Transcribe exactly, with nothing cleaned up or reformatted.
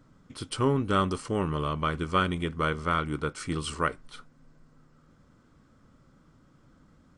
to tone down the formula by dividing it by a value that feels right.